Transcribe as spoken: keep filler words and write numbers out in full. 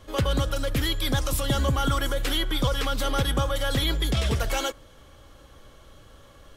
Baba no te criqui, nata sognando maluri be creepy. Ori mangia mariba wega limpi. Puta cana